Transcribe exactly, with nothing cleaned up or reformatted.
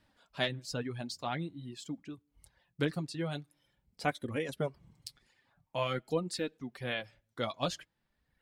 har jeg inviteret Johan Strange i studiet. Velkommen til, Johan. Tak skal du have, Asbjørn. Og grunden til, at du kan gøre os